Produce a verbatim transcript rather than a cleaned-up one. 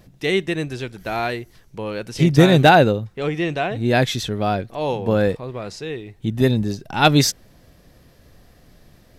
they didn't deserve to die, but at the same he time... He didn't die, though. Oh, he didn't die? He actually survived. Oh, but I was about to say. He didn't. Des- obviously...